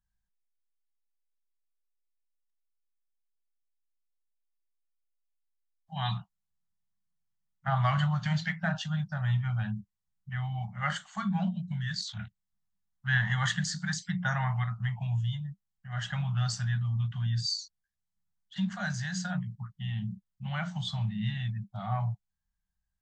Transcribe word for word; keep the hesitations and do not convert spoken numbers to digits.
Pô, a, a Loud eu botei uma expectativa ali também, viu, velho? Eu, eu acho que foi bom no começo. É, eu acho que eles se precipitaram agora também com o Vini. Eu acho que a mudança ali do, do Twist tinha que fazer, sabe? Porque não é a função dele e tal.